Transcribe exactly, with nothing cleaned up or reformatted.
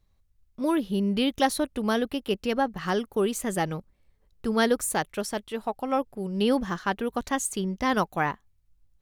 মোৰ হিন্দীৰ ক্লাছত তোমালোকে কেতিয়াবা ভাল কৰিছা জানো? তোমালোক ছাত্ৰ ছাত্ৰীসকলৰ কোনেও ভাষাটোৰ কথা চিন্তা নকৰা।